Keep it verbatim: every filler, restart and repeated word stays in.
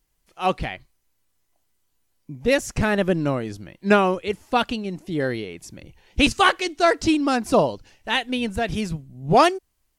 Okay. This kind of annoys me. No, it fucking infuriates me. He's fucking thirteen months old. That means that he's one